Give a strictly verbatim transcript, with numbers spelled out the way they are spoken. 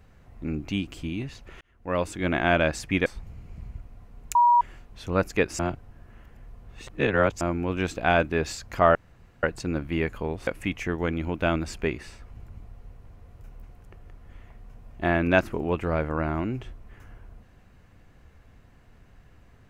and D keys. We're also going to add a speed up. So let's get some. Um, we'll just add this car. It's in the vehicles that feature when you hold down the space. And that's what we'll drive around.